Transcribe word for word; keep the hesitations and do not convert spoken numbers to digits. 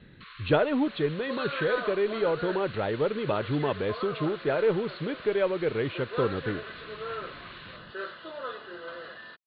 જ્યારે હું ચેન્નઈમાં શેર કરેલી ઓટોમાં ડ્રાઈવરની બાજુમાં બેસું છું ત્યારે હું સ્મિત કર્યા વગર રહી શકતો નથી.